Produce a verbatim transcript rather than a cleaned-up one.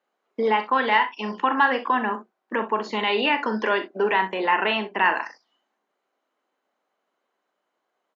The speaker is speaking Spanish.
La cola, en forma de cono, proporcionaría control durante la reentrada.